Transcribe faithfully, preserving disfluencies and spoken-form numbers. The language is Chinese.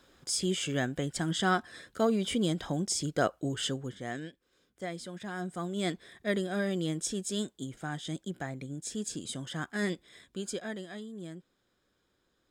七十人被枪杀，高于去年同期的五十五人。在凶杀案方面，二零二二年迄今已发生一百零七起凶杀案，比起二零二一年